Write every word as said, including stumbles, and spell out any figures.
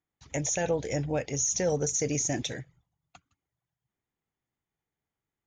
and settled in what is still the city centre.